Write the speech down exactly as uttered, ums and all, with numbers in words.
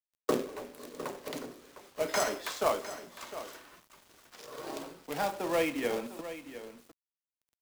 Okay, so we have the radio and the radio and